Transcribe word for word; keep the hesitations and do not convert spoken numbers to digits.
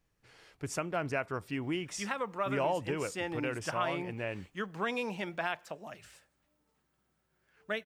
But sometimes after a few weeks, you have a brother we all who's do in it. sin we put and out he's a dying, song and then you're bringing him back to life. Right?